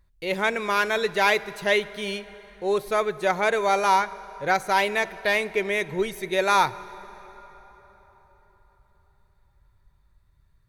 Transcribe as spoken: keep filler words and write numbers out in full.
एहन मानल जाइत छै कि ओसब जहरवला रसायनक टैंकमे घुसि गेलाह।